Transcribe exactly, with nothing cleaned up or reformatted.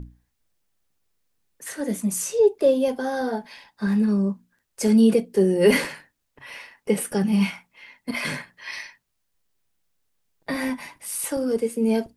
そうですね。強いて言えば、あの、ジョニー・デップですかね。あ、そうですね。